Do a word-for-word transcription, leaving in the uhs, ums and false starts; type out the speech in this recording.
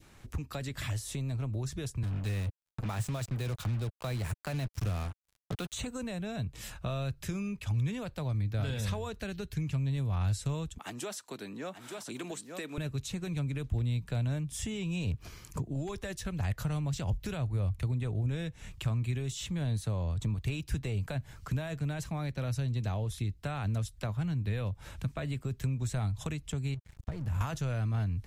오픈까지 갈 수 있는 그런 모습이었었는데 말씀하신 대로 감독과 약간의 불화. 또 최근에는 어, 등 경련이 왔다고 합니다. 네. 사월 달에도 등 경련이 와서 좀 안 좋았었거든요. 안 좋았어. 이런 모습 때문에 그 최근 경기를 보니까는 스윙이 그 오월 달처럼 날카로운 맛이 없더라고요. 결국 이제 오늘 경기를 쉬면서 지금 뭐 데이 투 데이, 그러니까 그날 그날 상황에 따라서 이제 나올 수 있다, 안 나올 수 있다고 하는데요. 빨리 그 등 부상, 허리 쪽이 빨리 나아져야만